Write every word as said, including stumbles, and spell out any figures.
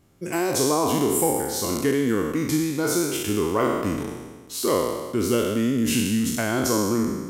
Ads allows you to focus on getting your B two B message to the right people. So, does that mean you should use ads on LinkedIn?